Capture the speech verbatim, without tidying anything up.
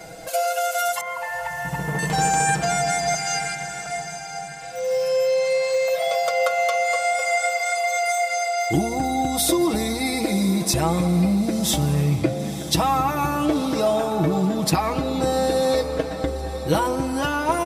乌苏里江水长又长，蓝蓝。